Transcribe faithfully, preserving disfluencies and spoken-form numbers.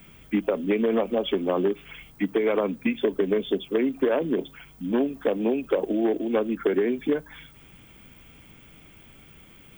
y también en las nacionales, y te garantizo que en esos veinte años nunca, nunca hubo una diferencia